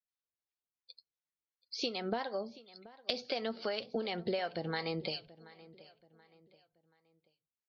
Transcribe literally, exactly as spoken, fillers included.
Sin embargo, este no fue un empleo permanente.